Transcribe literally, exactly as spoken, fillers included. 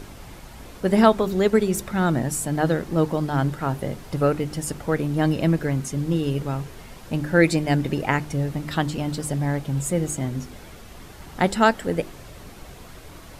With the help of Liberty's Promise, another local nonprofit devoted to supporting young immigrants in need while encouraging them to be active and conscientious American citizens, I talked with